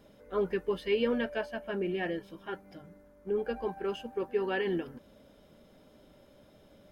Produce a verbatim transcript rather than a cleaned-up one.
Aunque poseía una casa familiar en Southampton, nunca compró su propio hogar en Londres.